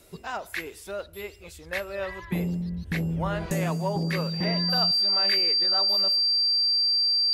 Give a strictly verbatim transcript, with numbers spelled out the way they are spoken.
Outfit, suck dick, and she never ever bit. One day I woke up, had thoughts in my head that I wanna f